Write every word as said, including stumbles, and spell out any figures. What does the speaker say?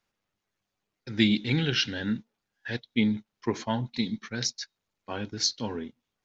The Englishman had been profoundly impressed by the story.